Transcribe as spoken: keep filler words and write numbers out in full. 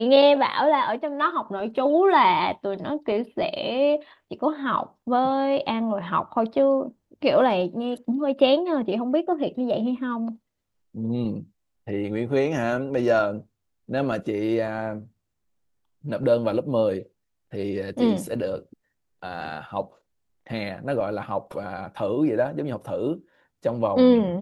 Nghe bảo là ở trong đó học nội trú là tụi nó kiểu sẽ chỉ có học với ăn rồi học thôi chứ, kiểu là nghe cũng hơi chán thôi, chị không biết có thiệt như vậy hay không. Ừ. Thì Nguyễn Khuyến hả, bây giờ nếu mà chị à, nộp đơn vào lớp mười thì à, chị Ừ. sẽ được à, học hè, nó gọi là học à, thử vậy đó, giống như học thử trong vòng Ừ.